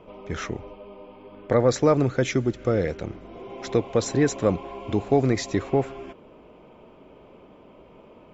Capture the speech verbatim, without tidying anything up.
пишу. Православным хочу быть поэтом, чтоб посредством духовных стихов